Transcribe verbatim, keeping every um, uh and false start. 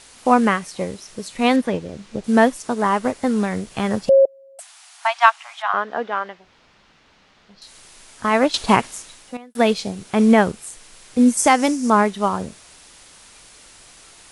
Four Masters was translated with most elaborate and learned annotations by Doctor John O'Donovan. Irish text, translation, and notes in seven large volumes.